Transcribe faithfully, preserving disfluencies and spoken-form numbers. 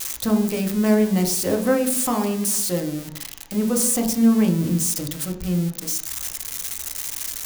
Tom gave Mary Nestor a very fine stone, and it was set in a ring instead of a pin.